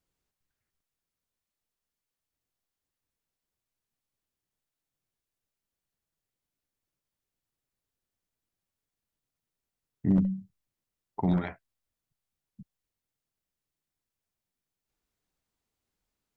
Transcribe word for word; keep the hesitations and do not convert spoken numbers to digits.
Hum, como é?